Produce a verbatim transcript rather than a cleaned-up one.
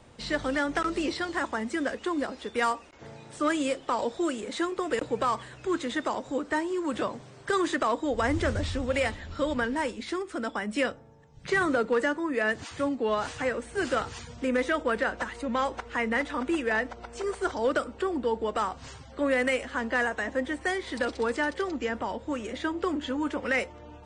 是衡量当地生态环境的重要指标。所以，保护野生东北虎豹不只是保护单一物种，更是保护完整的食物链和我们赖以生存的环境。这样的国家公园，中国还有四个，里面生活着大熊猫、海南长臂猿、金丝猴等众多国宝。公园内涵盖了百分之三十的国家重点保护野生动植物种类，